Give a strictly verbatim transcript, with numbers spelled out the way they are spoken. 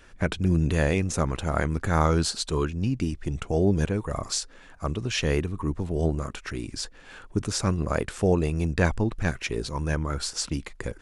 At noonday in summer-time the cows stood knee-deep in tall meadow grass under the shade of a group of walnut trees, with the sunlight falling in dappled patches on their mouse-sleek coats.